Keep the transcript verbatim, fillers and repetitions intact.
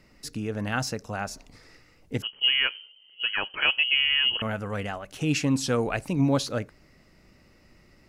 of an asset class if you don't have the right allocation. So I think more like